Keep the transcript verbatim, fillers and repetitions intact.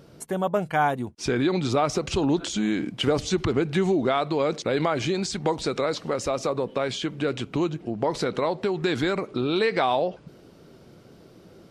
sistema bancário. Seria um desastre absoluto se tivesse simplesmente divulgado antes. Imagine se bancos centrais começassem a adotar esse tipo de atitude. O Banco Central tem o dever legal